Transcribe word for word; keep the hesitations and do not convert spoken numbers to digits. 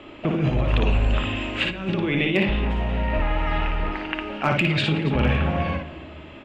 तुम हो तो फिलहाल तो कोई नहीं है, आपकी किस्मत के ऊपर है।